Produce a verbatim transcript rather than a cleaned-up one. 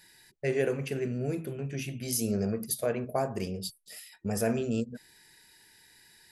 É, geralmente ele é muito, muito gibizinho, né? Muita história em quadrinhos. Mas a menina